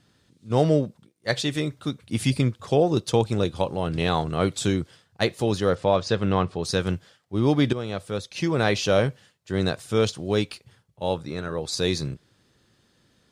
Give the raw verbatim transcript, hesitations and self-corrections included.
normal. Actually, if you can, if you can call the Talking League hotline now on oh two, eight four oh five, seven nine four seven, we will be doing our first Q and A show during that first week of the N R L season.